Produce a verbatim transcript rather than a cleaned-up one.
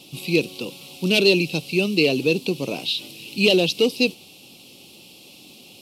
Cierto, una realización de Alberto Borràs. Y a las doce